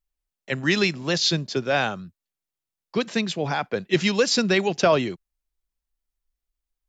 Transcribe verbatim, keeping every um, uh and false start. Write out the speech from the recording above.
and really listen to them, good things will happen. If you listen, they will tell you.